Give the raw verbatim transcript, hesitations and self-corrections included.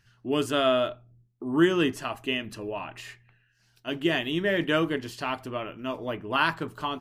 was a really tough game to watch. Again, Ime Udoka just talked about it. No, like lack of contact.